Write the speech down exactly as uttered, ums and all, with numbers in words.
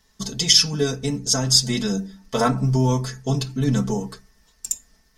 Die Schule in Salzwedel, Brandenburg und Lüneburg.